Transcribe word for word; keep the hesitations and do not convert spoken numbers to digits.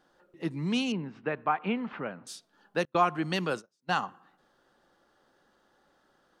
It means that by inference, that God remembers us. Now,